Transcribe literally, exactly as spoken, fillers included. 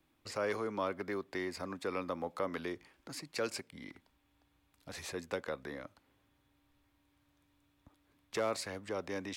ਵਸਾਏ ਹੋਏ ਮਾਰਗ ਦੇ ਉੱਤੇ ਸਾਨੂੰ ਚੱਲਣ ਦਾ ਮੌਕਾ ਮਿਲੇ ਤਾਂ ਅਸੀਂ ਚੱਲ ਸਕੀਏ। ਅਸੀਂ ਸਜਦਾ ਕਰਦੇ ਹਾਂ। ਚਾਰ ਸਾਹਿਬਜ਼ਾਦਿਆਂ ਦੀ